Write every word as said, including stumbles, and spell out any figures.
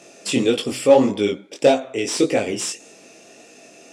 C'est une autre forme de Ptah et Soccharis.